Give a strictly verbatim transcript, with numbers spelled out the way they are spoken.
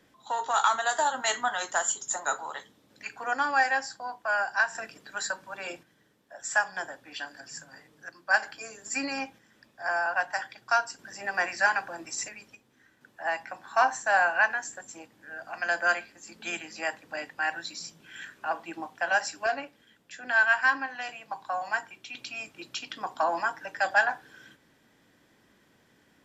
خو په عاملهدارو مېرمنو یې تاثیر څنګه ګورئ؟ د کرونا وایرس خو په اصل کې تر اوسه پورې سم نه ده پېژندل شوی، بلکې ځینې هغه تحقیقات چې په ځینو مریضانو باندې شوي دي کوم خاص هغه نشته چې عاملهدارې ښځې ډېرې زیاتې باید معروضې شي او د مبتلا شي. ولې؟ چون هغه حمل لري، مقاومت ټیټ د ټیټ مقاومت له کبله